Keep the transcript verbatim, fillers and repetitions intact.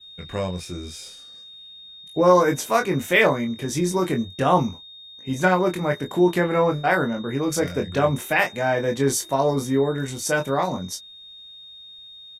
It promises. Well, it's fucking failing because he's looking dumb. He's not looking like the cool Kevin Owens I remember. He looks like yeah, the dumb fat guy that just follows the orders of Seth Rollins.